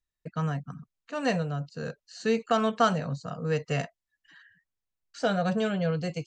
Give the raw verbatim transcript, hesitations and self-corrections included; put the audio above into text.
行かないかな。去年の夏、スイカの種をさ、植えて、そしたらなんかニョロニョロ出てき